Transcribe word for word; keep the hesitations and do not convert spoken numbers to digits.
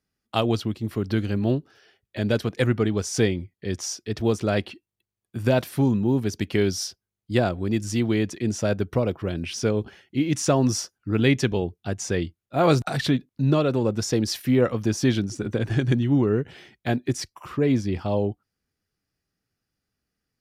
I was working for De Grémont, and that's what everybody was saying. It's it was like that full move is because yeah, we need Z-Wid inside the product range. So it, it sounds relatable, I'd say. I was actually not at all at the same sphere of decisions than, than you were, and it's crazy how